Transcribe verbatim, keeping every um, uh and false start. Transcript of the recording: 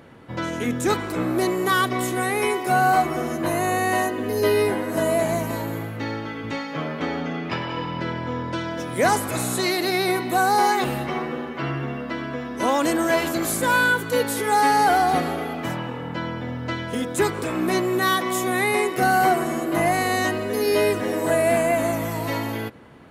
She took the midnight train going anywhere, just a city boy, born and raised in South Detroit. He took the midnight train going